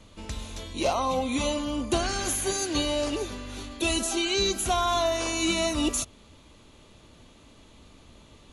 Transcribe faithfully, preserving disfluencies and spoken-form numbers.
遥远的思念堆积在眼前。